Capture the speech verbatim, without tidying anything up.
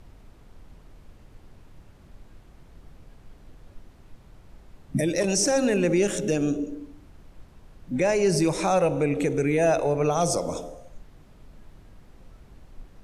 الإنسان اللي بيخدم جايز يحارب بالكبرياء وبالعظمة،